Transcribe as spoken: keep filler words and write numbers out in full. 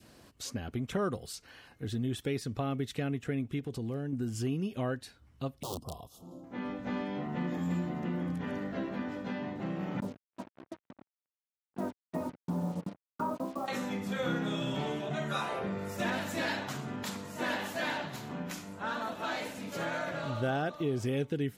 snapping turtles. There's a new space in Palm Beach County training people to learn the zany art of improv. That is Anthony